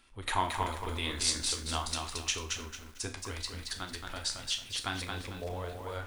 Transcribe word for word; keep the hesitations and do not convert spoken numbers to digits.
We can't put up with the innocence of nasty little children, said the great and expanding personage, expanding a little more, as it were.